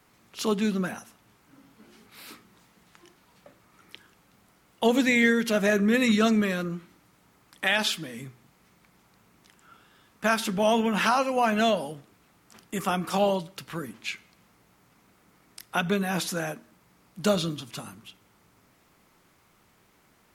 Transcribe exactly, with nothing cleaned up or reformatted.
So do the math. Over the years, I've had many young men ask me, Pastor Baldwin, how do I know if I'm called to preach? I've been asked that dozens of times.